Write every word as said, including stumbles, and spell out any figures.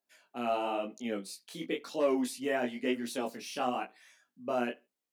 Uh, you know, keep it close. Yeah, you gave yourself a shot, but